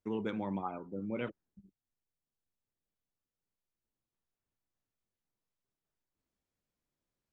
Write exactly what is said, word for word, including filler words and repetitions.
a little bit more mild than whatever.